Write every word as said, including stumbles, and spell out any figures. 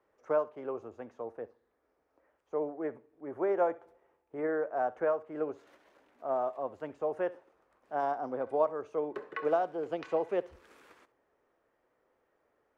twelve kilos of zinc sulfate. So we've, we've weighed out here uh, twelve kilos uh, of zinc sulfate, uh, and we have water. So we'll add the zinc sulfate.